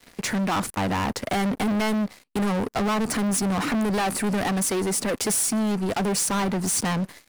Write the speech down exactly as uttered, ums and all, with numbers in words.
turned off by that. And and then, you know, a lot of times, you know, alhamdulillah, through their M S As, they start to see the other side of Islam.